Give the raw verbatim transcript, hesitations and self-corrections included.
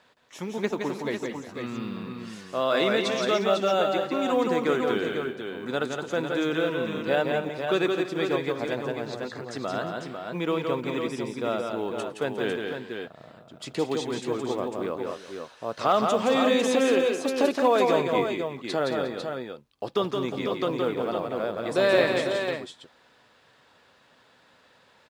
중국에서 볼 수가 있습니다. 음. 어, A매치 주간마다 이제 흥미로운 대결들. 우리나라 축구 팬들은 대한민국 국가대표팀의 경기가 가장 좋아하시는 같지만 흥미로운 경기들이 있으니까 또 축구 팬들 좀 지켜보시면 좋을 것 같고요. 어, 다음 주 화요일에 있을 코스타리카와의 경기. 차라면 어떤 분위기, 어떤 결과가 나올까요? 네.